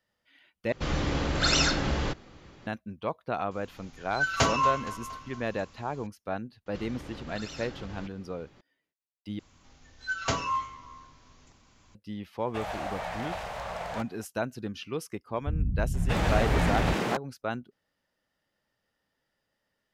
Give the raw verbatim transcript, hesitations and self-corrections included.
Der nannten Doktorarbeit von Graf, sondern es ist vielmehr der Tagungsband, bei dem es sich um eine Fälschung handeln soll. Die die Vorwürfe überprüft und ist dann zu dem Schluss gekommen, dass es sich bei besagtem Tagungsband